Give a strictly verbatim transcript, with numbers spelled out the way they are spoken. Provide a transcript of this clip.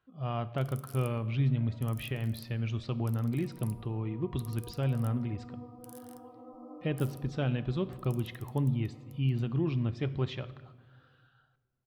А так как в жизни мы с ним общаемся между собой на английском, то и выпуск записали на английском. Этот специальный эпизод, в кавычках, он есть и загружен на всех площадках.